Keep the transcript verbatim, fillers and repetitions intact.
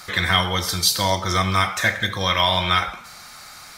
and how it was installed, because I'm not technical at all. I'm not